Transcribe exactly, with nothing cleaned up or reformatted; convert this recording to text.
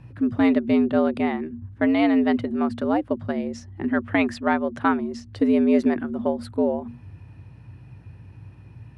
complained of being dull again, for Nan invented the most delightful plays, and her pranks rivaled Tommy's, to the amusement of the whole school.